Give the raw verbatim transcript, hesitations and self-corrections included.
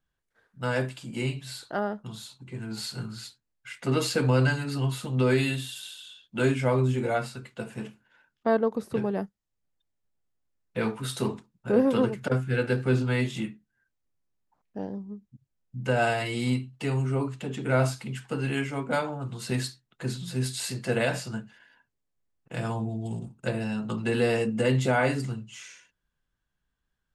na Epic Games, Ah, nos, que eles, eles- toda semana eles lançam dois, dois jogos de graça quinta-feira. ah, eu não costumo Eu, olhar. eu costumo. É, toda quinta-feira depois do meio-dia. É. Daí tem um jogo que tá de graça que a gente poderia jogar, não sei se, quer dizer, não sei se tu se interessa, né? É um, é, o nome dele é Dead Island.